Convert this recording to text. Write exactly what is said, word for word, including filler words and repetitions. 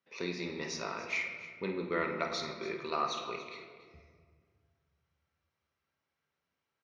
Pleasing massage when we were in Luxembourg last week.